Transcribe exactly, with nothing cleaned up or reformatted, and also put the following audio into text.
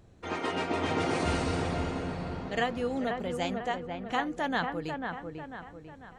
Radio uno presenta Canta Napoli.